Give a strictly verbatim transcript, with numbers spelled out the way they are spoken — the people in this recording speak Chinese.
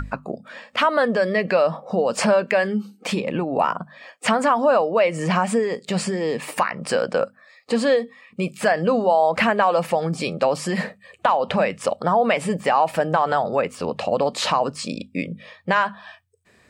过，他们的那个火车跟铁路啊，常常会有位置它是就是反着的，就是你整路哦看到的风景都是倒退走，然后我每次只要分到那种位置，我头都超级晕。那